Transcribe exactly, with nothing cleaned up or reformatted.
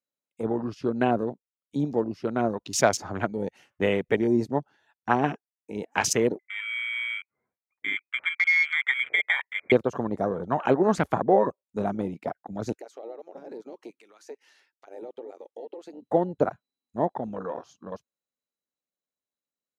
evolucionado, involucionado, quizás hablando de, de periodismo, a eh, hacer ciertos comunicadores, ¿no? Algunos a favor de la América, como es el caso de Álvaro Morales, ¿no? Que, que lo hace para el otro lado. Otros en contra, ¿no? Como los, los